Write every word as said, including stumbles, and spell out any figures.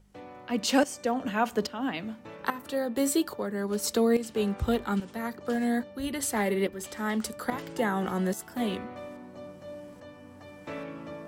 I just don't have the time. After a busy quarter with stories being put on the back burner, we decided it was time to crack down on this claim.